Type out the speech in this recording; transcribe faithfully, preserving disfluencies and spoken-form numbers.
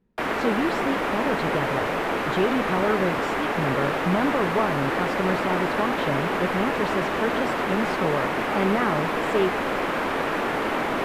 So you sleep better together. J D Power ranked Sleep Number number one in customer satisfaction with mattresses purchased in-store. And now, save